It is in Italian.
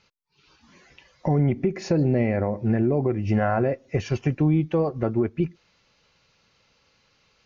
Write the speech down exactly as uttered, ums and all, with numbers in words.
Ogni pixel nero nel logo originale è sostituito da due piccoli